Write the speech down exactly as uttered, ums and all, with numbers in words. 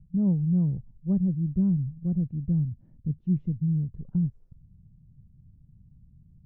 No, no, what have you done, what have you done, that you should kneel to us?